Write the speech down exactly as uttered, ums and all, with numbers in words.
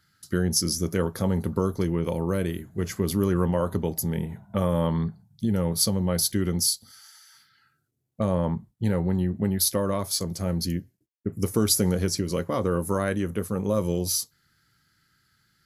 experiences that they were coming to Berkeley with already, which was really remarkable to me. Um, you know, some of my students, um, you know, when you when you start off, sometimes you the first thing that hits you is like, wow, there are a variety of different levels.